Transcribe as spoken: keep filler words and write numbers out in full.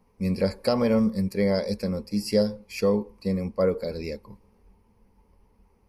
Mientras Cameron entrega esta noticia, Joe tiene un paro cardíaco.